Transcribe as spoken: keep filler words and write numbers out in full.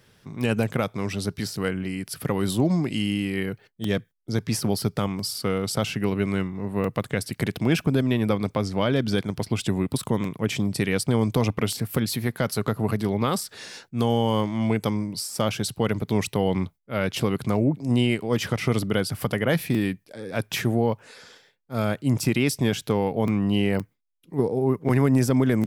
неоднократно уже записывали цифровой зум, и я записывался там с Сашей Головиным в подкасте «Критмыш», куда меня недавно позвали. Обязательно послушайте выпуск, он очень интересный. Он тоже про фальсификацию, как выходил у нас, но мы там с Сашей спорим, потому что он э, человек наук, не очень хорошо разбирается в фотографии, от чего э, интереснее, что он не... У него не замылен